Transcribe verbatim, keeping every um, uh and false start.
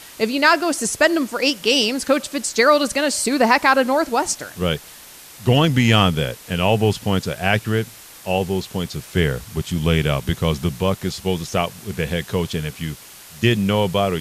If you now go suspend him for eight games, Coach Fitzgerald is going to sue the heck out of Northwestern. Right. Going beyond that, and all those points are accurate, all those points are fair, what you laid out, because the buck is supposed to stop with the head coach, and if you didn't know about it,